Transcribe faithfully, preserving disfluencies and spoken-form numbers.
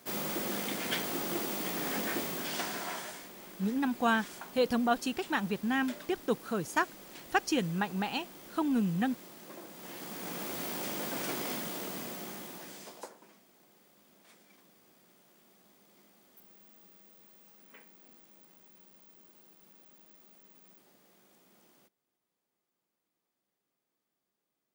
Những năm qua, hệ thống báo chí cách mạng Việt Nam tiếp tục khởi sắc, phát triển mạnh mẽ, không ngừng nâng